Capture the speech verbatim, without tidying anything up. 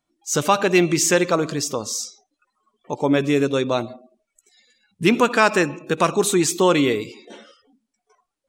să facă din Biserica lui Hristos o comedie de doi bani. Din păcate, pe parcursul istoriei,